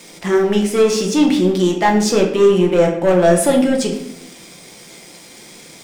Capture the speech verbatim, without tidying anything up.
唐密说，习近平以当前别于美国的选举结